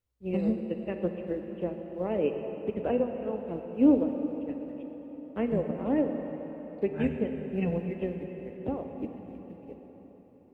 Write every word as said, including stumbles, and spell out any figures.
you know, mm-hmm. the temperature is just right, because I don't know how you like the temperature. I know what I like, but right. you can, you know, when you're doing it yourself, you can